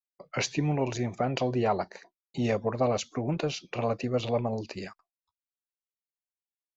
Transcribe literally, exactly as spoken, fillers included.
Estimula els infants al diàleg i a abordar les preguntes relatives a la malaltia.